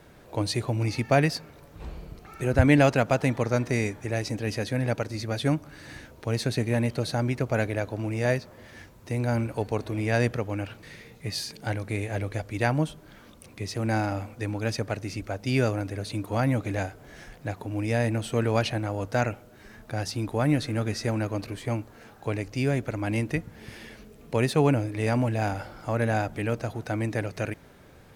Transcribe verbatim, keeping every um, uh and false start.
consejos municipales, pero también la otra pata importante de la descentralización es la participación. Por eso se crean estos ámbitos para que las comunidades tengan oportunidad de proponer. Es a lo que, a lo que aspiramos, que sea una democracia participativa durante los cinco años, que la, las comunidades no solo vayan a votar cada cinco años, sino que sea una construcción colectiva y permanente. Por eso, bueno, le damos la, ahora la pelota justamente a los territorios.